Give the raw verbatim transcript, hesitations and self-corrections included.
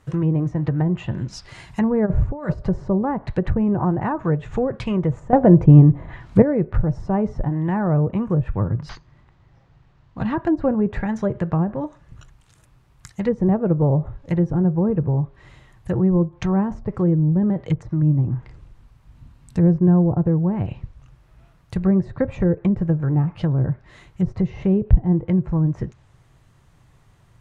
meanings and dimensions, and we are forced to select between, on average, fourteen to seventeen very precise and narrow English words. What happens when we translate the Bible? It is inevitable, it is unavoidable, that we will drastically limit its meaning. There is no other way. To bring Scripture into the vernacular is to shape and influence its